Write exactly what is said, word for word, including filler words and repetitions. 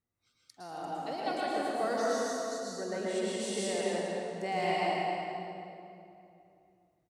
Uh, I think that was like the first relationship that